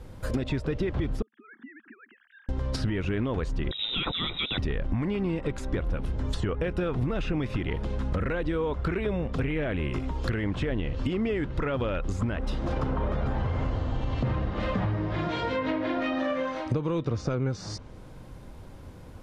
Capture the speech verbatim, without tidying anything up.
На частоте пятьсот свежие новости, мнение экспертов. Все это в нашем эфире. Радио Крым Реалии. Крымчане имеют право знать. Доброе утро, с вами